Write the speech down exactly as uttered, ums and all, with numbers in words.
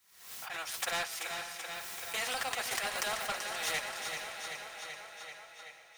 Anostasi és la capacitat de perdonar gent.